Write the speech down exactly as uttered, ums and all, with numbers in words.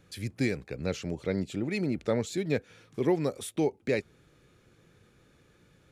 Цветенко, нашему хранителю времени, потому что сегодня ровно сто пять